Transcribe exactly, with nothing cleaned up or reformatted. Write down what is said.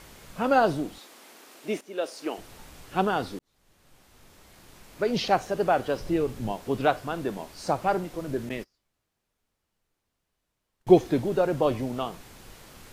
همه از اوست، دیستیلاسیون همه از اوست. و این شخصیت برجسته ما، قدرتمند ما، سفر میکنه به مصر، گفتگو داره با یونان،